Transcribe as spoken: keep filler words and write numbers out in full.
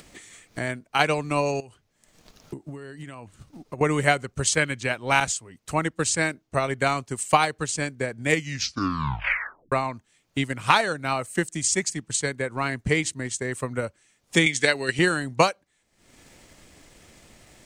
And I don't know where, you know, what do we have the percentage at last week? twenty percent, probably down to five percent that Nagy stay around, even higher now at fifty, sixty percent that Ryan Pace may stay from the things that we're hearing. But